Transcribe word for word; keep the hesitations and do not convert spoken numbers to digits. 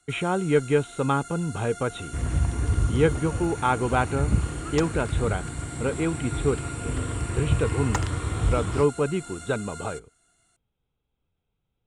विशाल यज्ञ समापन भएपछि यज्ञको आगोबाट एउटा छोरा र एउटी छोरी धृष्टद्युम्न र द्रौपदीको जन्म भयो।